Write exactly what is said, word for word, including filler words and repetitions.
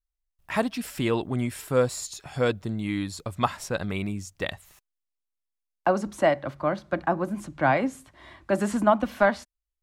How did you feel when you first heard the news of Mahsa Amini's death? I was upset, of course, but I wasn't surprised because this is not the first